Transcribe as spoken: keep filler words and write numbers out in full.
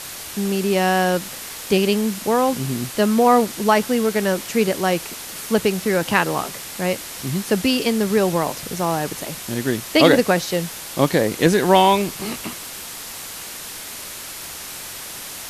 media dating world, mm-hmm. the more likely we're going to treat it like flipping through a catalog, right? Mm-hmm. So be in the real world is all I would say. I agree. Thank okay. you for the question. Okay. Is it wrong